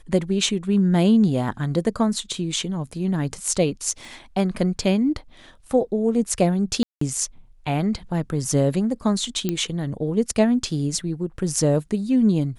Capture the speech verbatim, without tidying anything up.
that we should remain here under the Constitution of the United States and contend for all its guarantees, and by preserving the Constitution and all its guarantees, we would preserve the Union,